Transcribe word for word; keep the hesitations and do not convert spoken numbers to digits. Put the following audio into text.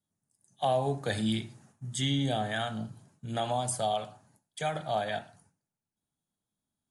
ਆਓ ਕਹੀਏ ਜੀ ਆਇਆਂ ਨੂੰ ਨਵਾਂ ਸਾਲ ਚੜ੍ਹ ਆਇਆ